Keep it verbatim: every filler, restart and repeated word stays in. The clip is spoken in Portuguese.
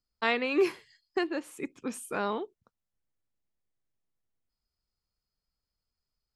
timing da situação.